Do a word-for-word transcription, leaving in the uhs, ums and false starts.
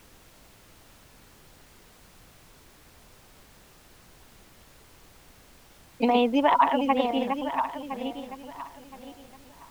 ما هي دي بقى احلى حاجه فيها.